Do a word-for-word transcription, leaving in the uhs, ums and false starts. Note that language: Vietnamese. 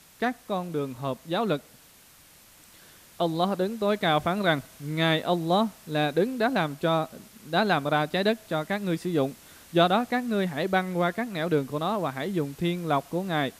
các con đường hợp giáo lực. Allah đứng tối cao phán rằng: Ngài Allah là đứng đã làm cho đã làm ra trái đất cho các ngươi sử dụng. Do đó các ngươi hãy băng qua các nẻo đường của nó và hãy dùng thiên lộc của Ngài